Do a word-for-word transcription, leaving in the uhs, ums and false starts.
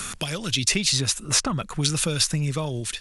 Biology teaches us that the stomach was the first thing evolved.